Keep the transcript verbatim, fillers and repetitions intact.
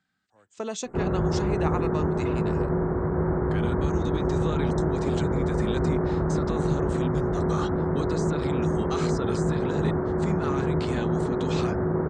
فلا شك أنه شهد على البارود حينها. كان البارود بانتظار القوة الجديدة التي ستظهر في المنطقة وتستغله أحسن استغلال في معاركها وفتوحها.